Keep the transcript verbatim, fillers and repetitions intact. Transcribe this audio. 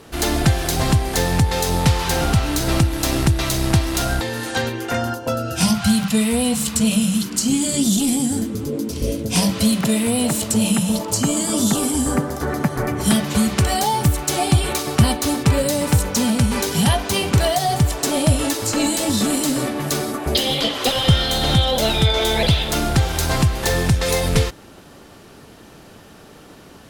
Birthday to you. Happy birthday to you. Happy birthday, happy birthday, happy birthday to you.